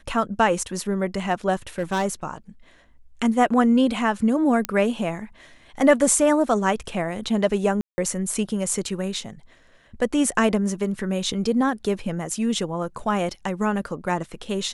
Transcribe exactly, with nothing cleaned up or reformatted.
Count Beist was rumored to have left for Wiesbaden, and that one need have no more grey hair, and of the sale of a light carriage and of a young person seeking a situation. But these items of information did not give him, as usual, a quiet, ironical gratification.